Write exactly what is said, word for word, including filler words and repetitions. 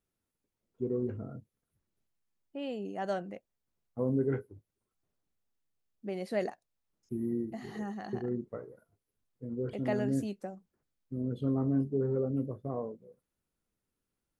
Quiero viajar. Sí, ¿a dónde? ¿A dónde crees tú? Venezuela. Sí, quiero, quiero ir para allá. Tengo eso El en la mente, calorcito. tengo eso en la mente desde el año pasado, pero